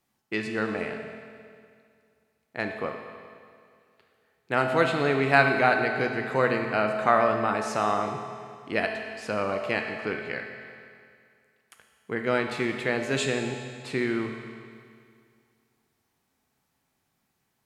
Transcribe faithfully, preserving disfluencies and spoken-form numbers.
is your man. End quote. Now, unfortunately, we haven't gotten a good recording of Carl and my song yet, so I can't include it here. We're going to transition to